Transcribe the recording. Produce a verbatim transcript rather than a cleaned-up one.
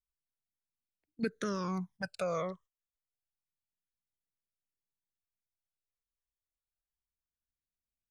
Betul, betul.